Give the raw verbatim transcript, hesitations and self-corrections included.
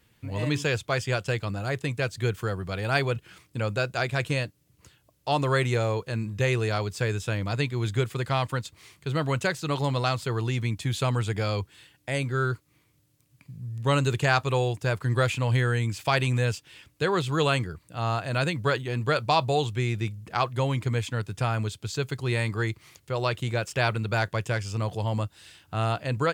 Well, and, let me say a spicy hot take on that. I think that's good for everybody. And I would, you know, that I, I can't, on the radio and daily, I would say the same. I think it was good for the conference. Because remember, when Texas and Oklahoma announced they were leaving two summers ago, anger, running to the Capitol to have congressional hearings, fighting this, there was real anger. Uh, and I think Brett and Brett Bob Bowlesby, the outgoing commissioner at the time, was specifically angry, felt like he got stabbed in the back by Texas and Oklahoma. Uh, and Brett